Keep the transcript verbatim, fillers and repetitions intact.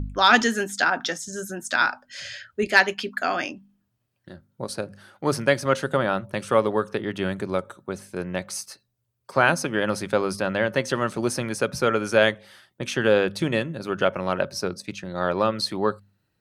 law doesn't stop. Justice doesn't stop. We got to keep going. Yeah, well said. Well, listen, thanks so much for coming on. Thanks for all the work that you're doing. Good luck with the next class of your N L C Fellows down there. And thanks everyone for listening to this episode of The Zag. Make sure to tune in as we're dropping a lot of episodes featuring our alums who work